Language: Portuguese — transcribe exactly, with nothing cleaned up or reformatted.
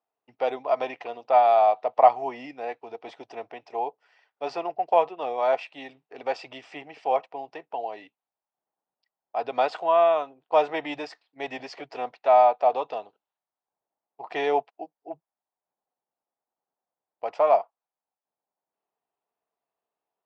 Império Americano tá, tá para ruir, né, depois que o Trump entrou. Mas eu não concordo, não. Eu acho que ele, ele vai seguir firme e forte por um tempão aí. Ainda mais com, a, com as medidas, medidas que o Trump tá, tá adotando. Porque o, o, o... Pode falar.